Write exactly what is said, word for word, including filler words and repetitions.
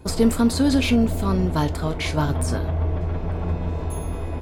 Aus dem Französischen von Waltraud Schwarze.